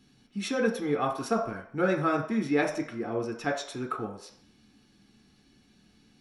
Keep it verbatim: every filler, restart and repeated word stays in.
He showed it to me after supper, knowing how enthusiastically I was attached to the cause.